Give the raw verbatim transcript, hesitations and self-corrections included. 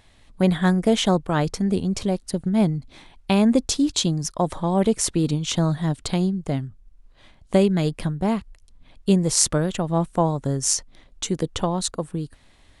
when hunger shall brighten the intellect of men, and the teachings of hard experience shall have tamed them. They may come back, in the spirit of our fathers, to the task of recovery.